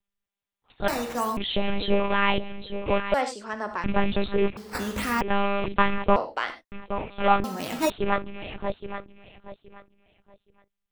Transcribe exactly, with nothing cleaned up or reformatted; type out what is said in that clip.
最终选出来我最喜欢的版本就是其他的版本，你们也会喜欢，你们也会喜欢，你们也会喜欢。